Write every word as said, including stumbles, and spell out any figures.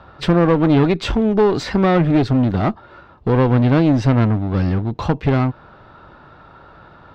전 오라버니 여기 청보 새마을 휴게소입니다. 오라버니랑 인사 나누고 가려고 커피랑